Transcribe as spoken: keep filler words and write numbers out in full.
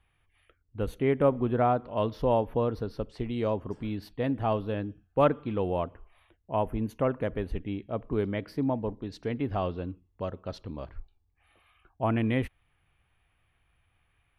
The state of Gujarat also offers a subsidy of rupees ten thousand per kilowatt of installed capacity up to a maximum of rupees twenty thousand per customer. On a national